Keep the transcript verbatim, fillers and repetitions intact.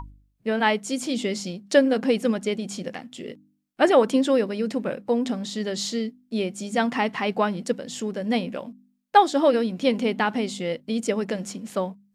原来机器学习真的可以这么接地气的感觉。而且我听说有个 YouTuber 工程师的诗也即将开拍关于这本书的内容，到时候有影片可以搭配学，理解会更轻松。